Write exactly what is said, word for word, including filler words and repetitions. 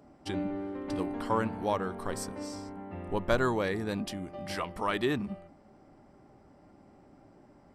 to the current water crisis. What better way than to jump right in?